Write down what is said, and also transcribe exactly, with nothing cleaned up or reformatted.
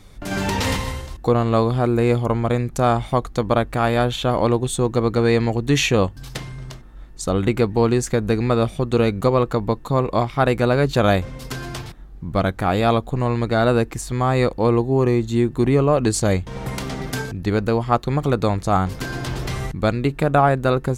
kulan looga hadlayay horumarinta xogta barakacayaasha oo lagu soo gabagabeeyay Muqdisho. Saldhigga booliiska degmada Xudur ee gobolka Boqol oo xariga laga jaray. Barakacayaal ku nool magaalada Kismaayo oo lagu wareejiyay guryo loo dhisay. Dibadda waxaad ku maqli doontaan bandhig ka dhacay dalka